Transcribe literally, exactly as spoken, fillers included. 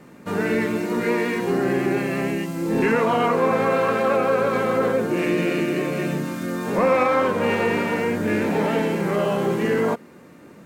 Praise we bring, you are worthy, worthy the angel you